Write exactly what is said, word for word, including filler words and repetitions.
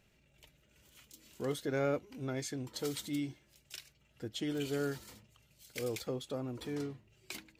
roasted up, nice and toasty. The chiles are a little toast on them too.